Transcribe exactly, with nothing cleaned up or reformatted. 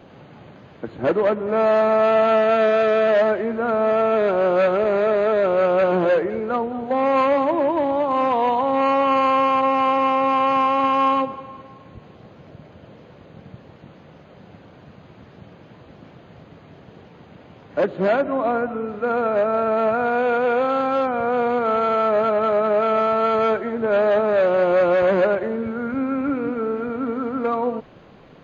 أشهد أن لا إله إلا الله. أشهد أن لا إله